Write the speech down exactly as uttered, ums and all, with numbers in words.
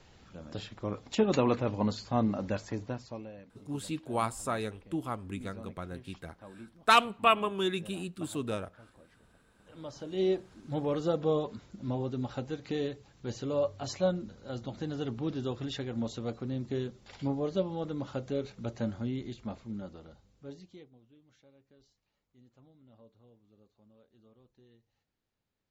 Kusi kuasa yang Tuhan berikan kepada kita. Tanpa memiliki itu, saudara, مسئله مبارزه با مواد مخدر که به اصطلاح اصلا از نقطه نظر بود داخلیش اگر محاسبه کنیم که مبارزه با مواد مخدر به تنهایی هیچ مفهوم نداره. برای اینکه یک موضوع مشترک است، یعنی تمام نهادها، وزارتخانه‌ها، ادارات